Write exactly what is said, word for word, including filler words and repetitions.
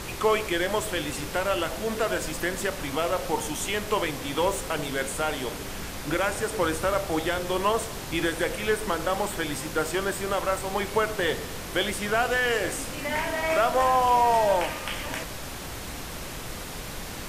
Y queremos felicitar a la Junta de Asistencia Privada por su ciento veintidós aniversario. Gracias por estar apoyándonos y desde aquí les mandamos felicitaciones y un abrazo muy fuerte. ¡Felicidades! ¡Felicidades! ¡Bravo!